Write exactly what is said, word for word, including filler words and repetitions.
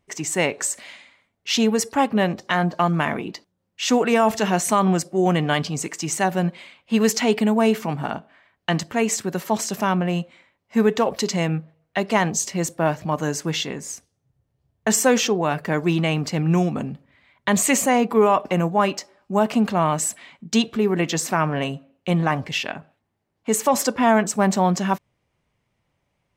sixty-six. She was pregnant and unmarried. Shortly after her son was born in nineteen sixty-seven, he was taken away from her and placed with a foster family who adopted him against his birth mother's wishes. A social worker renamed him Norman, and Cissé grew up in a white, working-class, deeply religious family in Lancashire. His foster parents went on to have